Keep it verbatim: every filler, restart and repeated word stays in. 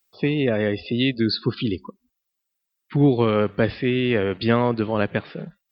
C'est à essayer de se faufiler, quoi, pour euh, passer euh, bien devant la personne.